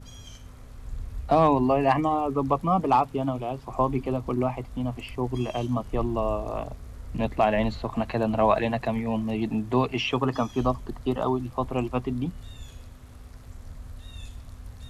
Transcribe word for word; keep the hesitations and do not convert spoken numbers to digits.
اه والله، ده احنا ظبطناها بالعافية انا والعيال صحابي كده، كل واحد فينا في الشغل قال ما يلا نطلع العين السخنة كده نروق علينا كام يوم. الدو- الشغل كان فيه ضغط كتير قوي الفترة اللي فاتت دي.